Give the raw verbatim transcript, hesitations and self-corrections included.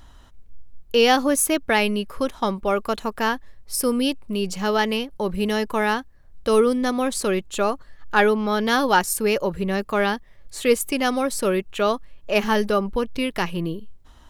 এয়া হৈছে প্ৰায় নিখুঁত সম্পৰ্ক থকা সুমিত নিঝাৱানে অভিনয় কৰা তৰুণ নামৰ চৰিত্ৰ আৰু মনা ৱাচুৱে অভিনয় কৰা সৃষ্টি নামৰ চৰিত্ৰ এহাল দম্পতীৰ কাহিনী।